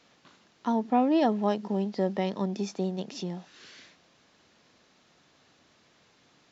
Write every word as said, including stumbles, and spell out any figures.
I'll probably avoid going to the bank on this day next year